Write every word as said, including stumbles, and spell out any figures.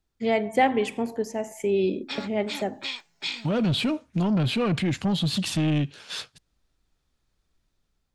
réalisable et je pense que ça, c'est réalisable. Ouais, bien sûr. Non, bien sûr. Et puis je pense aussi que c'est